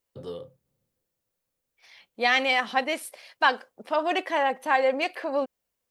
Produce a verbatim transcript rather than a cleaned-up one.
Yani Hades bak favori karakterlerim ya Kıvıl